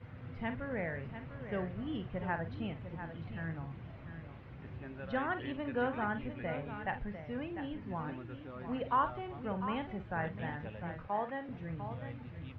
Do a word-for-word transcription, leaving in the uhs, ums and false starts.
temporary, so we could have a chance to be eternal. John even goes on to say that pursuing these wants, we often romanticize them and call them dreams.